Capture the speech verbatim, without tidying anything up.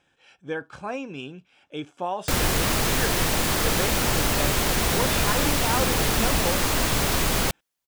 They're claiming a false spirit. They're basically saying, we're hiding out in the temple